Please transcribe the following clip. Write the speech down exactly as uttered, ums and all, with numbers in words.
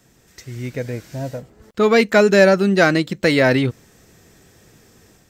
ठीक है, देखते हैं तब। तो भाई कल देहरादून जाने की तैयारी हो